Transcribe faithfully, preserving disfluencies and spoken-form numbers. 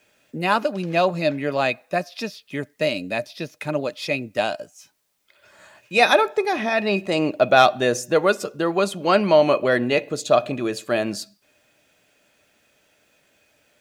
now that we know him, you're like, that's just your thing. That's just kind of what Shane does. Yeah, I don't think I had anything about this. There was there was one moment where Nick was talking to his friends